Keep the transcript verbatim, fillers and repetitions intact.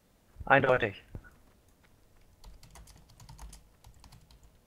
Eindeutig.